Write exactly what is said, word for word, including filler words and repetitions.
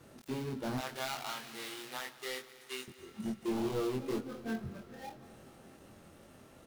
in Canada and the United States.